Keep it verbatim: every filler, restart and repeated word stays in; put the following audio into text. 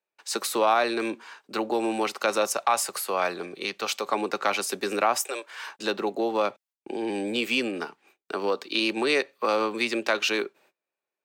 сексуальным, другому может казаться асексуальным. И то, что кому-то кажется безнравственным, для другого невинно. Вот. И мы э, видим также